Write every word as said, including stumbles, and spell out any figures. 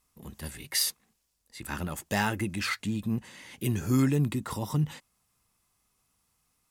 unterwegs. Sie waren auf Berge gestiegen, in Höhlen gekrochen,